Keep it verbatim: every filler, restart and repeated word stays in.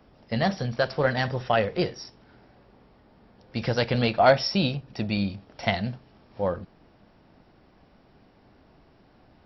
In essence, that's what an amplifier is. Because I can make R C to be ten, or